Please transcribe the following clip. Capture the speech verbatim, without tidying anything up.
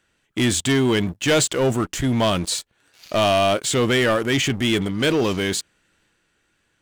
is due in just over two months. Uh, so they are they should be in the middle of this.